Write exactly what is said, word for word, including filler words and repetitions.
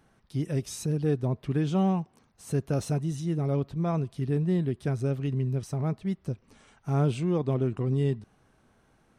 qui excellait dans tous les genres. C'est à Saint-Dizier, dans la Haute-Marne, qu'il est né le quinze avril mille neuf cent vingt-huit, un jour dans le grenier